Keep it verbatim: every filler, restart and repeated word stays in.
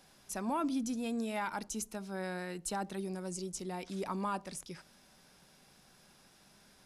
Само объединение артистов театра юного зрителя и аматорских